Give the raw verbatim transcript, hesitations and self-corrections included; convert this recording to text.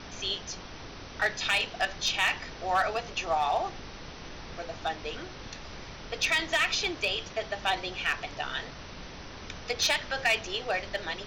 receipt, our type of check or a withdrawal for the funding, the transaction date that the funding happened on, the checkbook I D, where did the money